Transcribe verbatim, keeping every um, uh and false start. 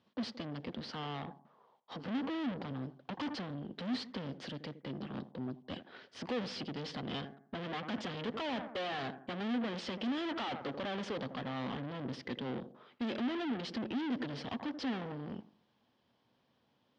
どうしてんだけどさ、危なくないのかな、赤ちゃんどうして連れてってんだろうと思って、すごい不思議でしたね。まあ、でも赤ちゃんいるからって山登りしちゃいけないのかって怒られそうだからあれなんですけど、いや山登りしてもいいんだけどさ、赤ちゃん